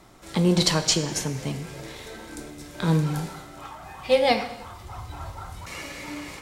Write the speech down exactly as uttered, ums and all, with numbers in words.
I need to talk to you about something. Um... Hey there.